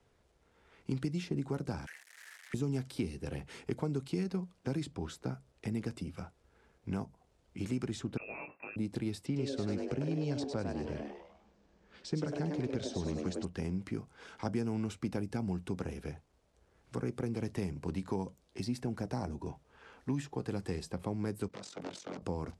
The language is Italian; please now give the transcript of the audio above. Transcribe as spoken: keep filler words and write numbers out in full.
Impedisce di guardare. Bisogna chiedere e quando chiedo la risposta è negativa. No, i libri su di Triestini sono i primi a sparire. Sembra che anche le persone in questo tempio abbiano un'ospitalità molto breve. Vorrei prendere tempo, dico, esiste un catalogo. Lui scuote la testa, fa un mezzo passo verso la porta.